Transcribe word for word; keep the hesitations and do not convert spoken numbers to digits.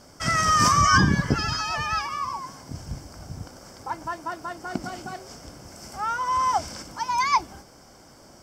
Phanh phanh phanh phanh phanh phanh phanh.